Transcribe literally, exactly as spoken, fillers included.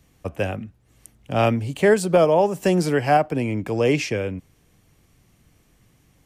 about them. Um, he cares about all the things that are happening in Galatia and